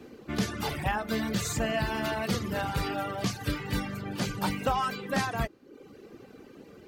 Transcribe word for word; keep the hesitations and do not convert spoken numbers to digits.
I haven't said enough. I thought that I